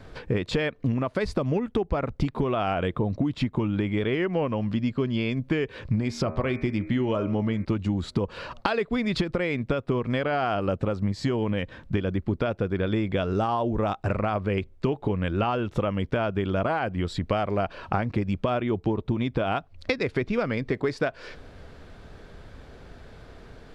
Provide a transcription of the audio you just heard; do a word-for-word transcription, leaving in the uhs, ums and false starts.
Eh, c'è una festa molto particolare con cui ci collegheremo, non vi dico niente, ne saprete di più al momento giusto. Alle quindici e trenta tornerà la trasmissione della deputata della Lega Laura Ravetto con l'altra metà della radio, si parla anche di pari opportunità ed effettivamente questa